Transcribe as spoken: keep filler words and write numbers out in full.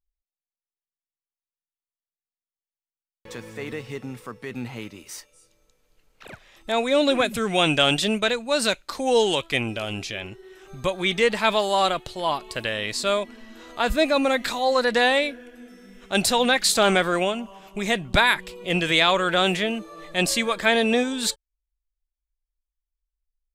To Theta Hidden Forbidden Hades. Now, we only went through one dungeon, but it was a cool-looking dungeon. But we did have a lot of plot today, so I think I'm gonna call it a day. Until next time, everyone, we head back into the outer dungeon and see what kind of news